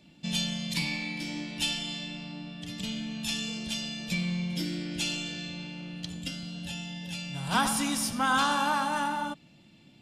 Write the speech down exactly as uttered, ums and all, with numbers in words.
I see a smile